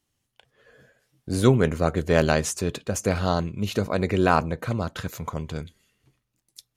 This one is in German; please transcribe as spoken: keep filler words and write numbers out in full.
Somit war gewährleistet, dass der Hahn nicht auf eine geladene Kammer treffen konnte.